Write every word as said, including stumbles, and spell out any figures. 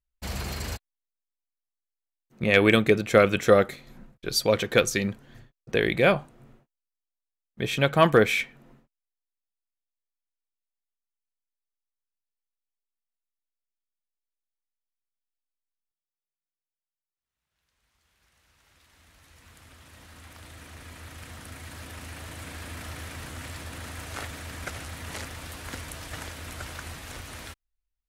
Yeah, we don't get to drive the truck. Just watch a cutscene. There you go. Mission accomplished.